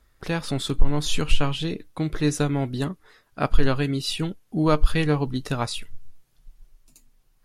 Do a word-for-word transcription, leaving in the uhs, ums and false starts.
exemplaires sont cependant surchargés complaisamment bien après leur émission ou après leur oblitération.